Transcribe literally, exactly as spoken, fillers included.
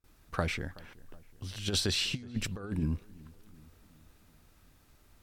pressure. It's just this huge burden.